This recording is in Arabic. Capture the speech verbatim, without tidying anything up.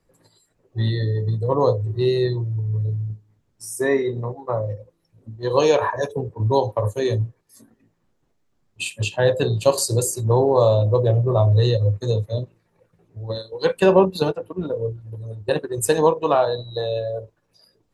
بي- بيدعوا له قد إيه، وإزاي إن هم بيغير حياتهم كلهم حرفيا، مش مش حياة الشخص بس اللي هو اللي هو بيعمل له العملية أو كده، فاهم. و- وغير كده برضه زي ما أنت بتقول، الجانب الإنساني برضه، الع-